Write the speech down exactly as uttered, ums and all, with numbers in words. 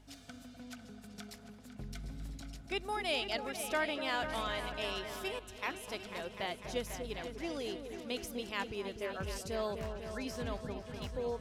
Good morning, and we're starting out on a fantastic note that just, you know, really makes me happy that there are still reasonable people